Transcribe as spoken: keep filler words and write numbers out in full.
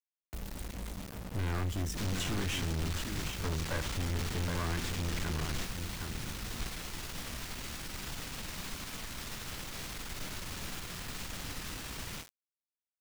Now his intuition was that he had been right in coming.